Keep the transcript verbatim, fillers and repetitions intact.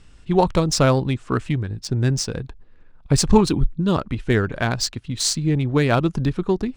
He walked on silently for a few minutes and then said, "I suppose it would not be fair to ask if you see any way out of the difficulty?"